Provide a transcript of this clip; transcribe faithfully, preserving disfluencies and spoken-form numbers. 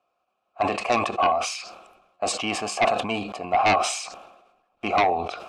And it came to pass, as Jesus sat at meat in the house, behold,